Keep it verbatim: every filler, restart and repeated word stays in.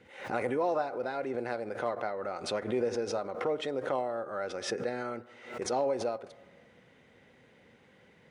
And I can do all that without even having the car powered on. So I can do this as I'm approaching the car or as I sit down. It's always up. It's